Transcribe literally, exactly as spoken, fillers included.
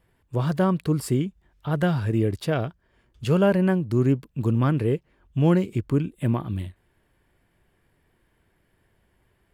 ᱣᱟᱦᱫᱟᱢ ᱛᱩᱞᱥᱤ ᱟᱫᱟ ᱦᱟᱹᱲᱭᱟᱹᱨ ᱪᱟ ᱡᱷᱚᱞᱟ ᱨᱮᱱᱟᱜ ᱫᱩᱨᱤᱵᱽ ᱜᱩᱱᱢᱟᱱ ᱨᱮ ᱢᱚᱲᱮ ᱤᱯᱤᱞ ᱮᱢᱟᱜ ᱢᱮ ᱾